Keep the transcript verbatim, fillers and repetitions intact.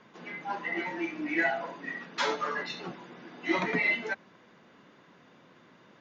mantener dignidad o protección. Yo